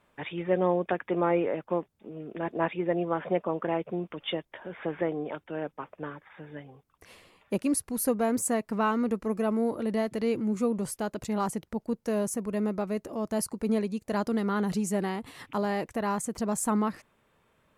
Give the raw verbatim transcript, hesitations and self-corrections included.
řízenou, tak ty mají jako nařízený vlastně konkrétní počet sezení a to je patnáct sezení. Jakým způsobem se k vám do programu lidé tedy můžou dostat a přihlásit, pokud se budeme bavit o té skupině lidí, která to nemá nařízené, ale která se třeba sama